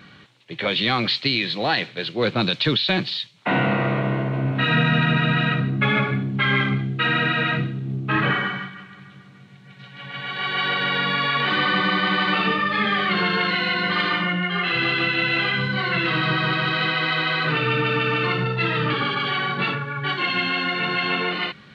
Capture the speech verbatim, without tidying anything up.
Because young Steve's life is worth under two cents.